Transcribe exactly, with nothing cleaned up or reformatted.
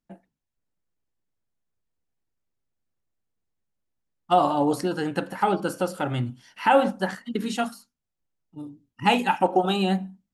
اه اه وصلتك، انت بتحاول تستسخر مني، حاول تخلي في شخص، هيئة حكومية